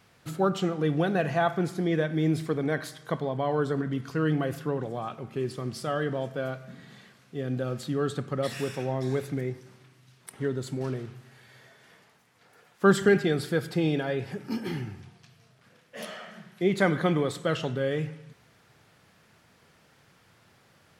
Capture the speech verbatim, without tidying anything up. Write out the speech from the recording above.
Unfortunately, when that happens to me, that means for the next couple of hours, I'm going to be clearing my throat a lot, okay? So I'm sorry about that, and uh, it's yours to put up with along with me here this morning. First Corinthians fifteen, I, anytime we come to a special day,